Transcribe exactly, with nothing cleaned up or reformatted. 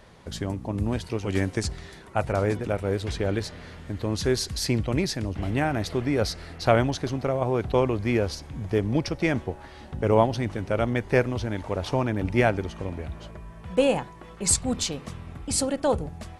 Acción con nuestros oyentes a través de las redes sociales. Entonces sintonícenos mañana, estos días. Sabemos que es un trabajo de todos los días, de mucho tiempo, pero vamos a intentar meternos en el corazón, en el dial de los colombianos. Vea, escuche y sobre todo,